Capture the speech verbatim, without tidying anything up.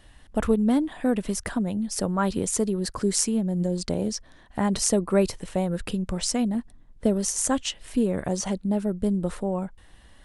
But when men heard of his coming, so mighty a city was Clusium in those days, and so great the fame of King Porsena, there was such fear as had never been before.